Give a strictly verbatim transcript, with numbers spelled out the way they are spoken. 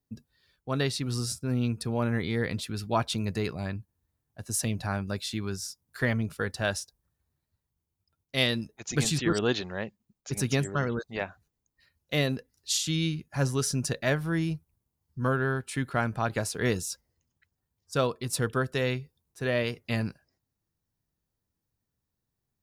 one day she was listening to one in her ear and she was watching a Dateline at the same time, like she was cramming for a test. And it's against your religion, right? It's, it's against, against my religion. Yeah. And she has listened to every murder true crime podcast there is. So it's her birthday today, and